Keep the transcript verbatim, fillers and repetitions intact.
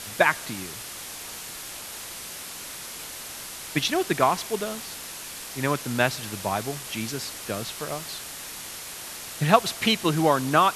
back to you. But you know what the gospel does? You know what the message of the Bible, Jesus, does for us? It helps people who are not